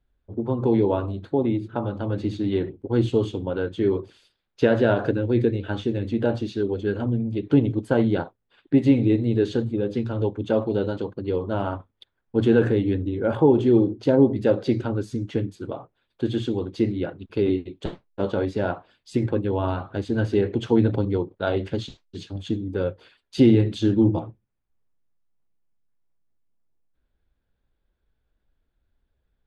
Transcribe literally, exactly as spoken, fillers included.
狐朋狗友啊，你脱离他们，他们其实也不会说什么的，就假假可能会跟你寒暄两句，但其实我觉得他们也对你不在意啊。毕竟连你的身体的健康都不照顾的那种朋友，那我觉得可以远离，然后就加入比较健康的新圈子吧。这就是我的建议啊，你可以找找找一下新朋友啊，还是那些不抽烟的朋友来开始尝试你的戒烟之路吧。